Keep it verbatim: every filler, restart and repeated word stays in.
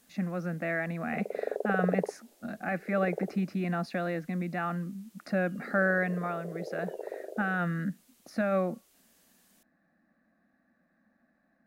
wasn't there anyway. Um, it's I feel like the T T in Australia is going to be down to her and Marlon Russa. Um, so